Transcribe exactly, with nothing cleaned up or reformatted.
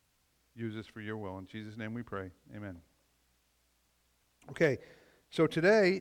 use this for your will. In Jesus' name we pray. Amen. Okay, so today